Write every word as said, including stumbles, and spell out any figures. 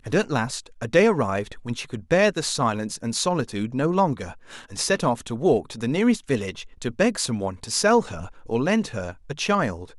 And at last a day arrived when she could bear the silence and solitude no longer, and set off to walk to the nearest village to beg someone to sell her or lend her a child.